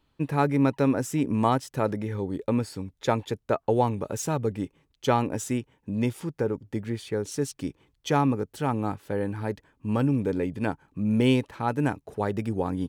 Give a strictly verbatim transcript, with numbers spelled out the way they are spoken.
ꯅꯤꯡꯊꯝꯊꯥꯒꯤ ꯃꯇꯝ ꯑꯁꯤ ꯃꯥꯔꯆ ꯊꯥꯗꯒꯤ ꯍꯧꯏ ꯑꯃꯁꯨꯡ ꯆꯥꯡꯆꯠꯇ ꯑꯋꯥꯡꯕ ꯑꯁꯥꯕꯒꯤ ꯆꯥꯡ ꯑꯁꯤ ꯅꯤꯐꯨ ꯇꯔꯨꯛ ꯗꯤꯒ꯭ꯔꯤ ꯁꯦꯜꯁꯤꯌꯁꯀꯤ ꯆꯥꯝꯃꯒ ꯇꯔꯥꯃꯉꯥ ꯐꯥꯔꯦꯟꯍꯥꯏꯠ ꯃꯅꯨꯡꯗ ꯂꯩꯗꯨꯅ ꯃꯦ ꯊꯥꯗꯅ ꯈ꯭ꯋꯥꯏꯗꯒꯤ ꯋꯥꯡꯏ꯫